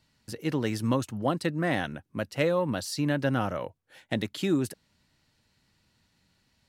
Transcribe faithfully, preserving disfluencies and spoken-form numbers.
is Italy's most wanted man, Matteo Messina Denaro, and accused